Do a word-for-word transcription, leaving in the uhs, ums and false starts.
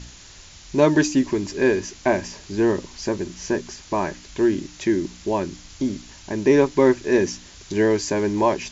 Number sequence is S zero seven six five three two one E, and date of birth is zero seven March